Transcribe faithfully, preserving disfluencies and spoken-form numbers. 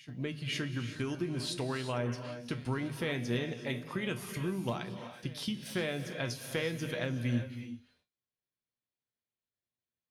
making sure you're building the storylines to bring fans in and create a through line to keep fans as fans of M V